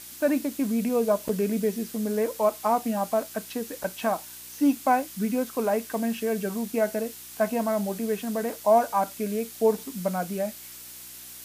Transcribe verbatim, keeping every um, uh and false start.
इस तरीके की वीडियोस आपको डेली बेसिस पे मिले और आप यहाँ पर अच्छे से अच्छा सीख पाए। वीडियोस को लाइक कमेंट शेयर जरूर किया करें ताकि हमारा मोटिवेशन बढ़े और आपके लिए कोर्स बना दिया है।